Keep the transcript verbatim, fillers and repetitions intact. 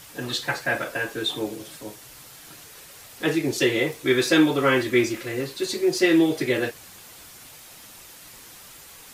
and just cascade back down to the small waterfall. As you can see here, we've assembled the range of Easy Clears just so you can see them all together.